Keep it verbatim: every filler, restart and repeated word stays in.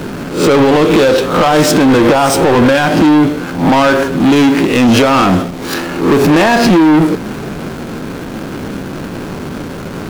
So we'll look at Christ in the Gospel of Matthew, Mark, Luke, and John. With Matthew,